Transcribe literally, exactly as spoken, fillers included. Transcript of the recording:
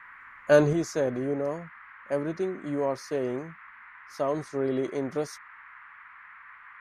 And he said, you know, everything you are saying sounds really interesting.